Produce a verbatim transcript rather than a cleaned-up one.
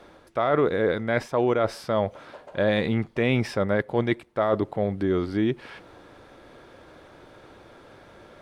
Estar é, nessa oração é, intensa, né, conectado com Deus. E